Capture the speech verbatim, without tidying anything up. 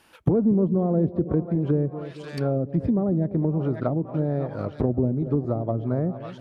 Povedz mi možno ale ešte predtým, že ty si mal aj nejaké možno že zdravotné problémy, dosť závažné.